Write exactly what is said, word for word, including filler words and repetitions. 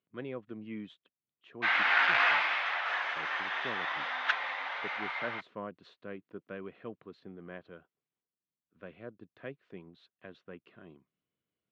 Many of them used choice of equality, but were satisfied to state that they were helpless in the matter. They had to take things as they came.